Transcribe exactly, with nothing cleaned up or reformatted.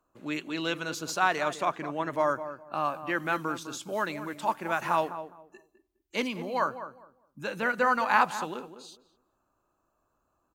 We, we live in a society. I was talking to one of our uh, dear members this morning, and we we're talking about how anymore th- there, there are no absolutes.